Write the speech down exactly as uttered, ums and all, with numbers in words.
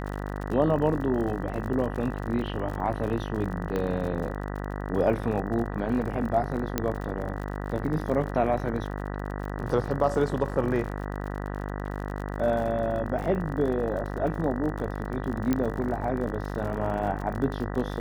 وانا برضو بحب له افلام كتير شبه عسل اسود آه، والف مبروك، مع اني بحب عسل اسود اكتر يعني. انت اكيد اتفرجت على عسل اسود. انت بتحب عسل اسود اكتر ليه؟ أه بحب اصل الف مبروك كانت فكرته جديده وكل حاجه، بس انا ما حبيتش القصه